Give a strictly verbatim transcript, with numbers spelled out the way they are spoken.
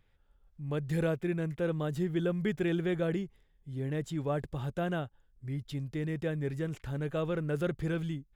मध्यरात्रीनंतर माझी विलंबित रेल्वेगाडी येण्याची वाट पाहताना मी चिंतेने त्या निर्जन स्थानकावर नजर फिरवली.